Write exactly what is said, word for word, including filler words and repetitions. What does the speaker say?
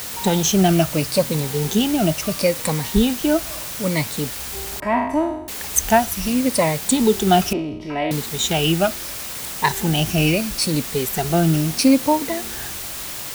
Tutaonyesha namna kuwekea kwenye vingine. Unachukua kiazi kama hivyo, unakikata katikati hivi taratibu tu maki laini tumeshaiva. Afu unaweka ile chili paste ambayo ni chili powder